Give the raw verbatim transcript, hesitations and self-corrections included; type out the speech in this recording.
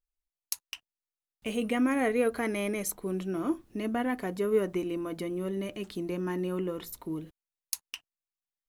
E higa mar ariyo kane en e skundno, ne Baraka Jowi odhi limo jonyuolne e kinde mane olor skul.